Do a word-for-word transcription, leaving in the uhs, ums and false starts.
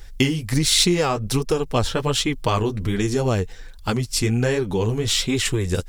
এই গ্রীষ্মে আর্দ্রতার পাশাপাশি পারদ বেড়ে যাওয়ায় আমি চেন্নাইয়ের গরমে শেষ হয়ে যাচ্ছি।